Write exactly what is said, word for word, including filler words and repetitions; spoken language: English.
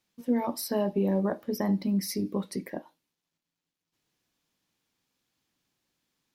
throughout Serbia representing Subotica.